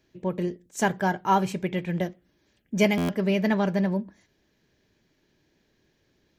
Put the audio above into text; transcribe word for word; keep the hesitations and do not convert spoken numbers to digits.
റിപ്പോർട്ടിൽ സർക്കാർ ആവശ്യപ്പെട്ടിട്ടുണ്ട്. ജനങ്ങൾക്ക് വേതന വർധനവും